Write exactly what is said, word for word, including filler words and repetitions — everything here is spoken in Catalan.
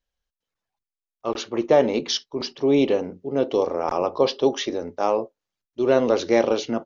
Els britànics construïren una torre a la costa occidental durant les guerres napoleòniques.